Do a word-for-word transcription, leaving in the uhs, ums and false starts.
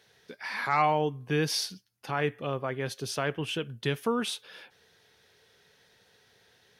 how this type of, I guess, discipleship differs.